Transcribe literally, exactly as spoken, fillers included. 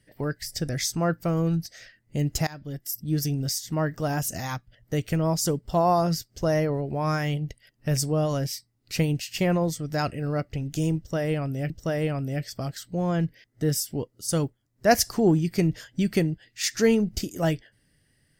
works to their smartphones and tablets using the Smart Glass app. They can also pause, play, or rewind, as well as change channels without interrupting gameplay on the play on the Xbox One. This will, so that's cool. You can you can stream t- like